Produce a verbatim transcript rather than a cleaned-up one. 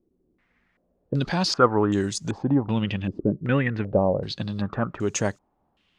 In the past several years, the city of Bloomington has spent millions of dollars in an attempt to attract